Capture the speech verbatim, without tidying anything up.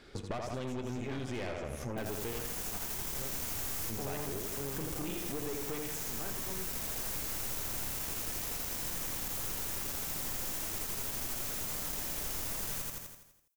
was bustling with enthusiasm as a bit cycle, complete with a quick